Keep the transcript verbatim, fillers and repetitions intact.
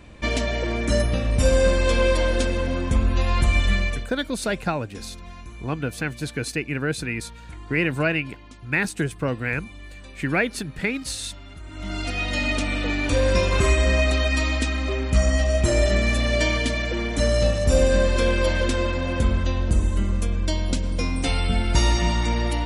A clinical psychologist, alumna of San Francisco State University's creative writing master's program. She writes and paints